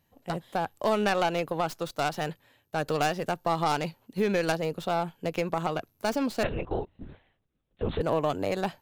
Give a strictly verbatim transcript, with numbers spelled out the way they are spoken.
Että onnella niin kuin vastustaa sen tai tulee sitä pahaa, niin hymyllä niin kuin saa nekin pahalle tai semmoisen niin kuin, semmoisen olon niille